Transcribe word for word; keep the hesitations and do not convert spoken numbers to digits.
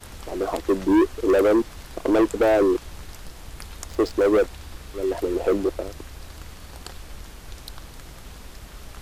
بعدين حطيت دقيق ولبن، عملت بقى الصوص الابيض اللي احنا بنحبه.